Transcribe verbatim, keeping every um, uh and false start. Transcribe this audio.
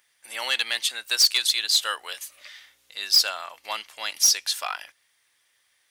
And the only dimension that this gives you to start with is uh, one point six five.